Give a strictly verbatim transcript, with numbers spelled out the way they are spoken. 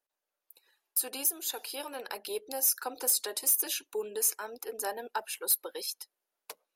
Zu diesem schockierenden Ergebnis kommt das Statistische Bundesamt in seinem Abschlussbericht.